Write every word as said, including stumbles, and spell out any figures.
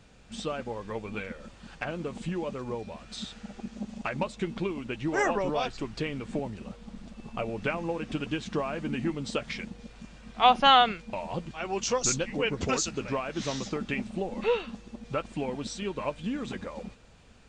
Cyborg over there, and a few other robots. I must conclude that you are authorized robots. to obtain the formula. I will download it to the disk drive in the human section. Awesome. Odd. I will trust the network you reports that the drive is on the thirteenth floor. That floor was sealed off years ago.